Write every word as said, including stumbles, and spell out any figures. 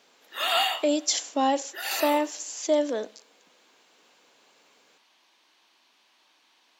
eight five five seven.